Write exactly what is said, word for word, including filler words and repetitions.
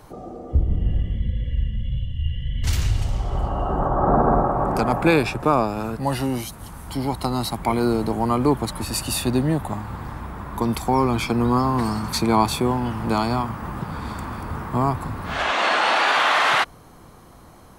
T'en appelais, je sais pas. Euh, moi, j'ai toujours tendance à parler de, de Ronaldo parce que c'est ce qui se fait de mieux, quoi. Contrôle, enchaînement, accélération, derrière. Voilà, quoi.